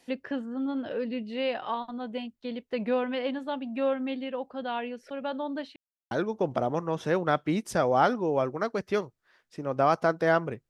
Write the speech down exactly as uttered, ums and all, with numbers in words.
Ve kızının öleceği ana denk gelip de görme, en azından bir görmeleri o kadar yıl sonra ben de onda şey Algo, compramos, no sé, una pizza o algo, o alguna cuestión, si nos da bastante hambre.